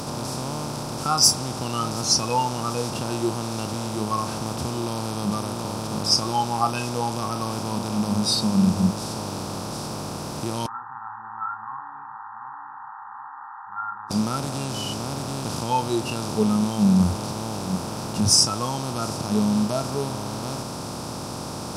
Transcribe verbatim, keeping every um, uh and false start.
عرض میکنند السلام علیک ایها النبی و رحمت الله و برکاته، السلام علینا و علی عباد الله الصالحین. یا مرگش به خواب یکی از علما اومد که سلام بر پیامبر رو